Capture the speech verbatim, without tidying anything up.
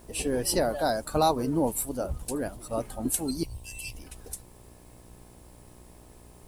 也是谢尔盖·克拉维诺夫的仆人和同父异母的弟弟。